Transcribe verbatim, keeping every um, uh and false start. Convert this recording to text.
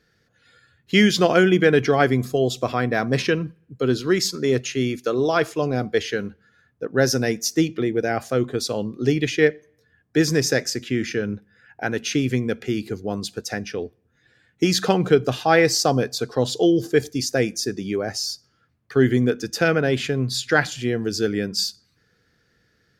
Hugh's not only been a driving force behind our mission, but has recently achieved a lifelong ambition that resonates deeply with our focus on leadership, business execution, and achieving the peak of one's potential. He's conquered the highest summits across all fifty states in the U S, proving that determination, strategy, and resilience